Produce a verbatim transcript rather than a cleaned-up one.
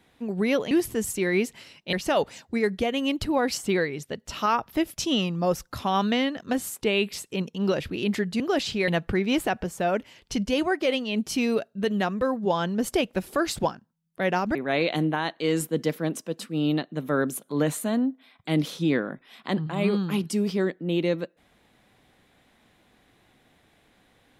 real use this series. And so we are getting into our series, the top fifteen most common mistakes in English. We introduced English here in a previous episode. Today we're getting into the number one mistake, the first one. Right, Aubrey? Right. And that is the difference between the verbs listen and hear. And mm-hmm. I, I do hear native